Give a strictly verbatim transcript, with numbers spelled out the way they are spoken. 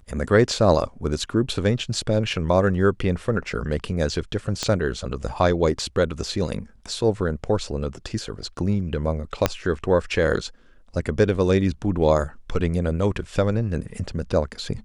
In the Great Sala, with its groups of ancient Spanish and modern European furniture making as if different centers under the high white spread of the ceiling, the silver and porcelain of the tea service gleamed among a cluster of dwarf chairs, like a bit of a lady's boudoir, putting in a note of feminine and intimate delicacy.